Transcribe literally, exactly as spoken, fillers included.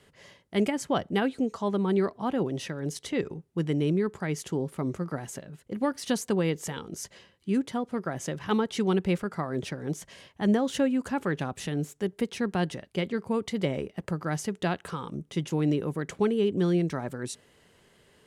And guess what? Now you can call them on your auto insurance too with the Name Your Price tool from Progressive. It works just the way it sounds. You tell Progressive how much you want to pay for car insurance, and they'll show you coverage options that fit your budget. Get your quote today at progressive dot com to join the over twenty-eight million drivers